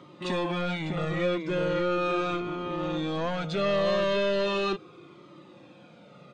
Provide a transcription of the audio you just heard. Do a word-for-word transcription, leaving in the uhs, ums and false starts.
که بین یدی حاجات